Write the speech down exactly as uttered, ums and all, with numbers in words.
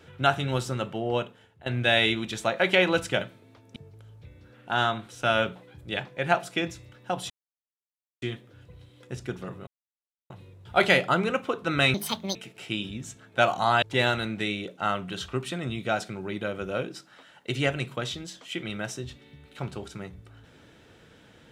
nothing was on the board, and they were just like, okay, let's go. Um, so yeah, it helps kids, helps you. It's good for everyone. Okay, I'm gonna put the main technique keys that I down in the um, description, and you guys can read over those. If you have any questions, shoot me a message. Come talk to me.